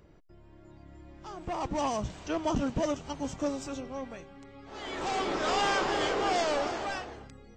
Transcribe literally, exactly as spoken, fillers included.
I'm Bob Ross, Joe Marshall's brother's uncle's cousin sister's roommate.